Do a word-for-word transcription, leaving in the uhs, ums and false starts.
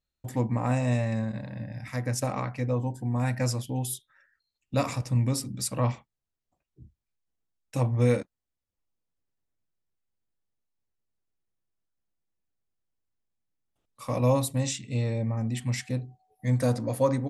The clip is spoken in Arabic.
تطلب معاه حاجة ساقعة كده وتطلب معاه كذا صوص. لا هتنبسط بصراحة. طب خلاص ماشي، إيه ما عنديش مشكلة. انت هتبقى فاضي